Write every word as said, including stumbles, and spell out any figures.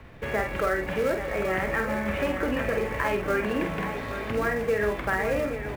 That gorgeous. Ayan. Ang shade ko dito is Ivory one oh five.